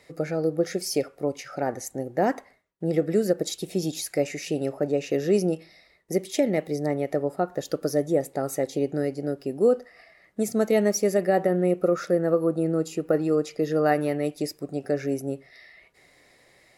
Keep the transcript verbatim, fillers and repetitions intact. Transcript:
Пожалуй, больше всех прочих радостных дат не люблю за почти физическое ощущение уходящей жизни, за печальное признание того факта, что позади остался очередной одинокий год, несмотря на все загаданные прошлой новогодней ночью под елочкой желания найти спутника жизни.